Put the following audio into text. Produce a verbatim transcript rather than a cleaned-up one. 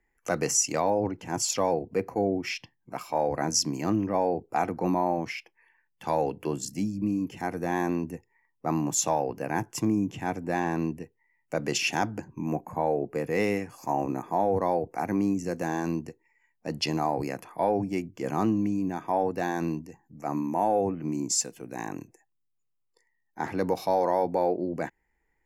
و بسیار کس را بکشت و خوارزمیان را برگماشت تا دزدی می کردند و مصادرت می کردند و به شب مکابره خانه ها را برمی زدند و جنایت های گران می نهادند و مال می ستودند. اهل بخارا با او به